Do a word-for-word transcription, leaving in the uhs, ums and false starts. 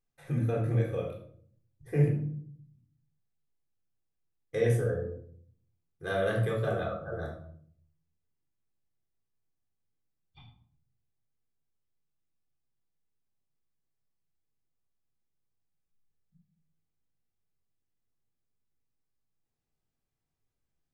Mejor que mejor. Eso es. La verdad es que ojalá, ojalá.